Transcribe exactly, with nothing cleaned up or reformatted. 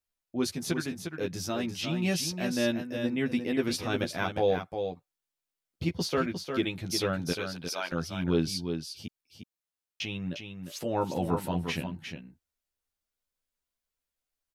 was considered, was considered a, a design, design genius, genius, and then, and then near and the end near of his time at Apple, Apple, people started, people started getting concerned, getting concerned that as a designer, designer he was he was he, he gene, gene form, form over function. Over function.